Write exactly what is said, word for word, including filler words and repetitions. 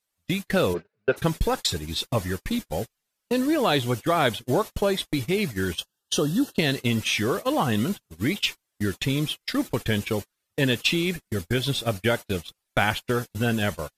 decode the complexities of your people, and realize what drives workplace behaviors so you can ensure alignment, reach your team's true potential, and achieve your business objectives faster than ever.